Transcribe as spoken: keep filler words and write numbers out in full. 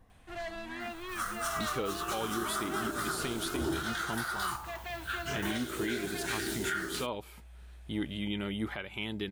Because all your state, the same state that you come from, and you created this Constitution yourself, you, you, you know, you had a hand in